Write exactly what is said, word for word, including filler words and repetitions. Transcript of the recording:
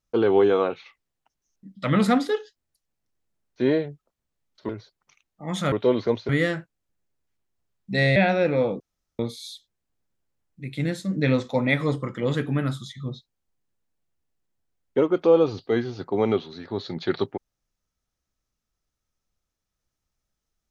le voy a dar. ¿También los hamsters? Sí, pues, Vamos a sobre todo los hamsters. ver. De, ah, de los, los- ¿De quiénes son? De los conejos, porque luego se comen a sus hijos. Creo que todas las especies se comen a sus hijos en cierto punto.